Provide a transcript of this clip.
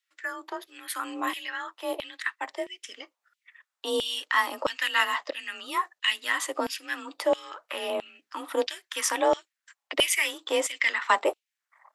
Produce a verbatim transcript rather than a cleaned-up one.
productos no son más elevados que en otras partes de Chile. Y ah, en cuanto a la gastronomía, allá se consume mucho eh, un fruto que solo crece ahí, que es el calafate.